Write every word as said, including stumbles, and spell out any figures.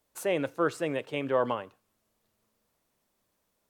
saying the first thing that came to our mind?